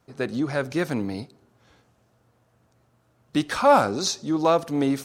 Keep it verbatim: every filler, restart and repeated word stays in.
that you have given me, because you loved me